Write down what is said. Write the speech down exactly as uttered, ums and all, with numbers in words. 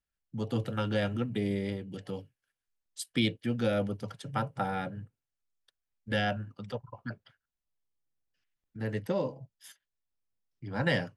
butuh tenaga yang gede, butuh speed juga, butuh kecepatan, dan untuk dan itu gimana ya?